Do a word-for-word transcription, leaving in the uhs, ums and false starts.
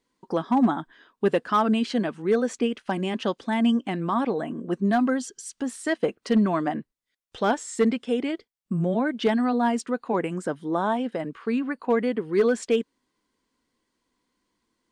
Oklahoma, with a combination of real estate financial planning and modeling with numbers specific to Norman, plus syndicated, more generalized recordings of live and pre-recorded real estate